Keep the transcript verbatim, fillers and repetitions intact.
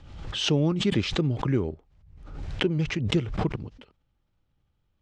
سون یہِ رِشتہٕ مۄکلیو تہٕ مےٚ چھُ دِل پھُٹمُت